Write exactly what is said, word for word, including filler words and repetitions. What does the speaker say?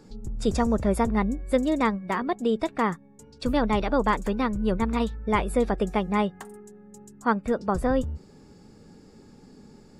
Chỉ trong một thời gian ngắn, dường như nàng đã mất đi tất cả. Chú mèo này đã bầu bạn với nàng nhiều năm nay, lại rơi vào tình cảnh này. Hoàng thượng bỏ rơi.